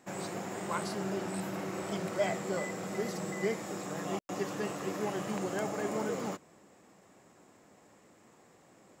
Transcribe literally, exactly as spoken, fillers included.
watching me keep backed up. This is ridiculous, man. They just think they want to do whatever they want to do.